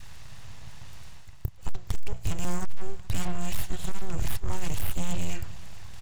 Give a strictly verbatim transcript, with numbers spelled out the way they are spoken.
Сериал первый сезон, восьмая серия.